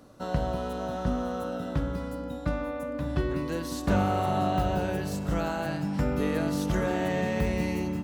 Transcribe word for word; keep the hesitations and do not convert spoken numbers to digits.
The stars cry, they are strange.